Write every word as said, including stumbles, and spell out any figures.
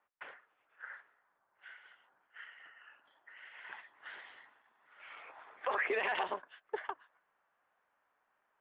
Fucking hell.